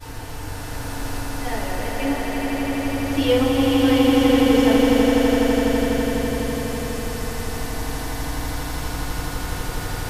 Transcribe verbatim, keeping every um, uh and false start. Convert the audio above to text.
Sí, es un